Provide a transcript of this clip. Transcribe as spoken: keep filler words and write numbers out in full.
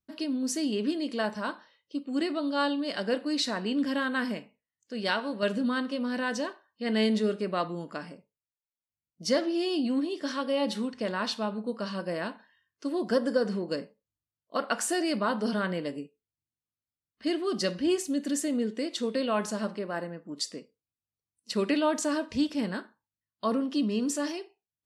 के मुंह से ये भी निकला था कि पूरे बंगाल में अगर कोई शालीन घराना है तो या वो वर्धमान के महाराजा या नयनजोर के बाबुओं का है। जब ये यूं ही कहा गया झूठ कैलाश बाबू को कहा गया तो वो गदगद हो गए और अक्सर ये बात दोहराने लगे। फिर वो जब भी इस मित्र से मिलते छोटे लॉर्ड साहब के बारे में पूछते। छोटे लॉर्ड साहब ठीक है ना? और उनकी मेम साहिब?